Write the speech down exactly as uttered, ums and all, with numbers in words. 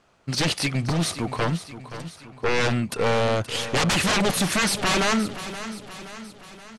einen richtigen Boost bekommen. Und äh, ja, aber ich will nicht zu viel spoilern.